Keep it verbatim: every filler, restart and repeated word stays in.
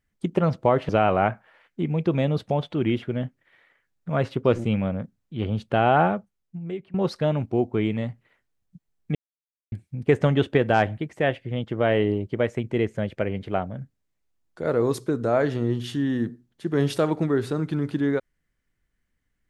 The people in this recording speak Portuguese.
que transporte usar lá, e muito menos ponto turístico, né? Mas, tipo assim, Sim. mano, e a gente tá meio que moscando um pouco aí, né? Em questão de hospedagem, o que que você acha que a gente vai, que vai ser interessante pra gente lá, mano? Cara, hospedagem, a gente, tipo, a gente tava conversando que não queria